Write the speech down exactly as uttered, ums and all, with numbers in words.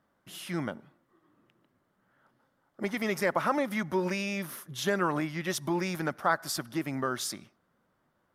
human. Let me give you an example. How many of you believe, generally, you just believe in the practice of giving mercy?